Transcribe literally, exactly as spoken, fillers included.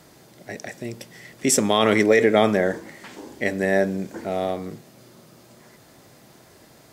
I, I think, piece of mono. He laid it on there, and then um,